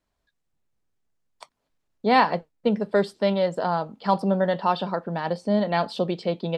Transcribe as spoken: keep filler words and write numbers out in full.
Yeah, I think the first thing is um, Councilmember Natasha Harper Madison announced she'll be taking